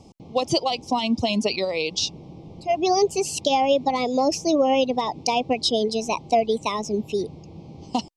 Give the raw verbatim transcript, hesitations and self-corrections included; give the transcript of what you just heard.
What's it like flying planes at your age? Turbulence is scary, but I'm mostly worried about diaper changes at thirty thousand feet.